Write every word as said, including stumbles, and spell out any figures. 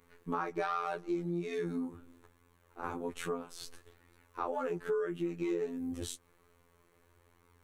My God, in you I will trust. I want to encourage you again, just